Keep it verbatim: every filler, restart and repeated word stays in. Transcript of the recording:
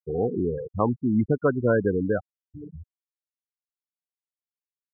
예, 다음 주 이 세까지 가야 되는데